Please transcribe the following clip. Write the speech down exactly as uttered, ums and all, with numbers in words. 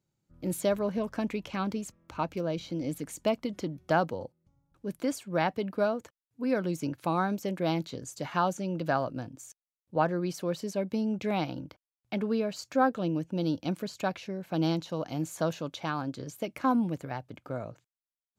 In several hill country counties, population is expected to double. With this rapid growth, we are losing farms and ranches to housing developments. Water resources are being drained, and we are struggling with many infrastructure, financial, and social challenges that come with rapid growth.